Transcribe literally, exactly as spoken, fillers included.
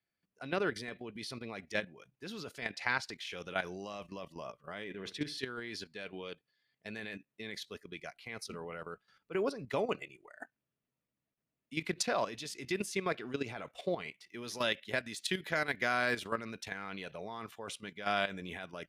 Another example would be something like Deadwood. This was a fantastic show that I loved, loved, loved, right? There was two series of Deadwood, and then it inexplicably got canceled or whatever, but it wasn't going anywhere. You could tell it just, it didn't seem like it really had a point. It was like you had these two kind of guys running the town. You had the law enforcement guy, and then you had like